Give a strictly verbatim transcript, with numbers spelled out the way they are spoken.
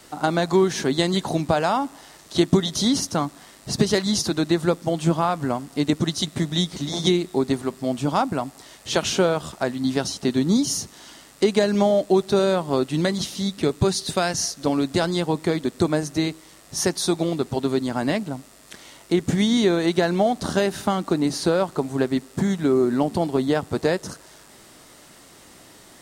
À ma gauche, Yannick Rumpala, qui est politiste, spécialiste de développement durable et des politiques publiques liées au développement durable, chercheur à l'Université de Nice, également auteur d'une magnifique postface dans le dernier recueil de Thomas Day, sept secondes pour devenir un aigle. Et puis euh, également très fin connaisseur, comme vous l'avez pu le, l'entendre hier peut-être,